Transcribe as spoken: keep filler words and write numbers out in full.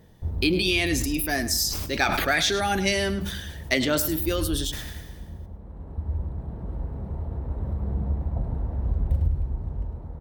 Indiana's defense, they got pressure on him, and Justin Fields was just...